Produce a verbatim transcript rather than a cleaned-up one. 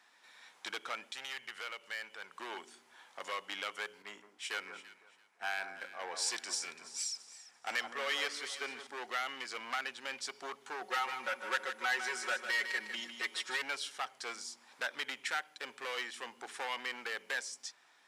to the continued development and growth of our beloved nation and our citizens. An employee assistance program is a management support program that recognizes that there can be extraneous factors that may detract employees from performing their best